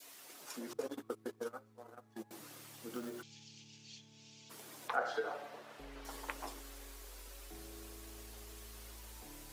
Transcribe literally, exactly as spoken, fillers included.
les forces, et cetera sont là pour nous donner à cela.